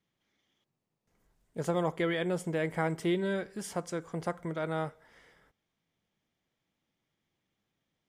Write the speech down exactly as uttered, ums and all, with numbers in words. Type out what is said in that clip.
Jetzt haben wir noch Gary Anderson, der in Quarantäne ist, hatte Kontakt mit einer